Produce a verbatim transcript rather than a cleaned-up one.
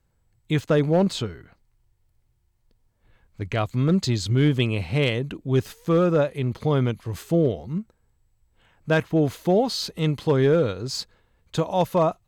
if they want to. The government is moving ahead with further employment reform that will force employers to offer